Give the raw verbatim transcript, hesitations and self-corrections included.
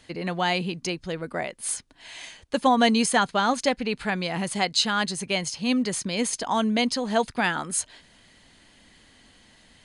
in a way he deeply regrets. The former New South Wales Deputy Premier has had charges against him dismissed on mental health grounds.